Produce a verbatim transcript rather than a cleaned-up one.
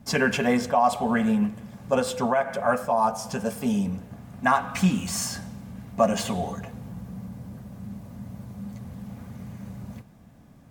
Consider today's gospel reading. Let us direct our thoughts to the theme, not peace, but a sword.